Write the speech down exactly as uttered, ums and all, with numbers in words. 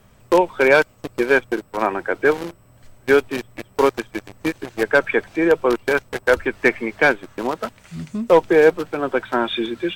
Αυτό χρειάζεται και δεύτερη φορά να κατέβουν, διότι στις πρώτες συζητήσεις για κάποια κτίρια παρουσιάστηκαν κάποια τεχνικά ζητήματα, mm-hmm. τα οποία έπρεπε να τα ξανασυζητήσουν